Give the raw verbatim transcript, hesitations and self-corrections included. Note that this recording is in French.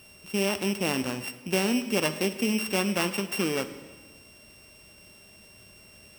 Here in Canberra. Then get a fifteen stem bunch of tulips.